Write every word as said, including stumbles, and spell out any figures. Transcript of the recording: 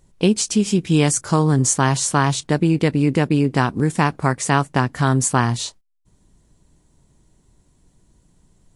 https colon slash slash www dot rufatparksouth dot com slash